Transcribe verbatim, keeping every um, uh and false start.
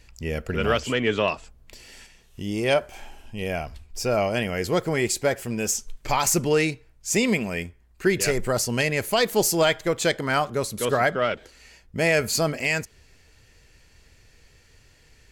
Yeah, pretty much. Then WrestleMania's off. Yep. Yeah. So, anyways, what can we expect from this possibly, seemingly pre-taped yeah. WrestleMania? Fightful Select. Go check them out. Go subscribe. Go subscribe. May have some answers.